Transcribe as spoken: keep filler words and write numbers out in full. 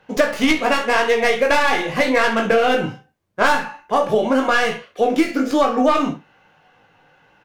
จะคีปพนักงานยังไงก็ได้ให้งานมันเดินนะเพราะผมทำไมผมคิดถึงส่วนรวม